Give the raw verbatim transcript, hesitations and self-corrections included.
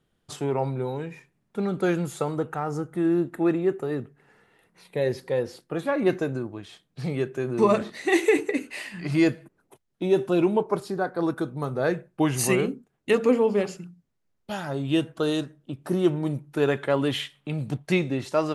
se o Euromilhões, tu não tens noção da casa que, que eu iria ter. Esquece, esquece. Para já ia ter duas. Ia ter Pô. duas. Ia, ia ter uma parecida àquela que eu te mandei, depois ver. Sim, eu depois vou ver, sim. Pá, ia ter, e queria muito ter aquelas embutidas, estás a